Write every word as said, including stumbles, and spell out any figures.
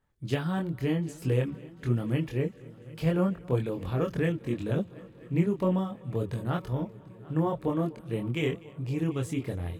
ᱡᱟᱦᱟᱱ grand slam tournament ᱨᱮ ᱠᱷᱮᱞᱚᱸᱰ ᱯᱳᱭᱞᱳ ᱵᱷᱟᱨᱚᱛ ᱨᱮᱱ ᱛᱤᱨᱞᱟᱹ ᱱᱤᱨᱩᱯᱚᱢᱟ ᱵᱳᱭᱫᱚᱱᱟᱛᱷ ᱦᱚᱸ ᱱᱚᱣᱟ ᱯᱚᱱᱚᱛ ᱨᱮᱱᱜᱮ ᱜᱤᱨᱟᱹᱵᱟᱹᱥᱤ ᱠᱟᱱᱟᱭ ᱾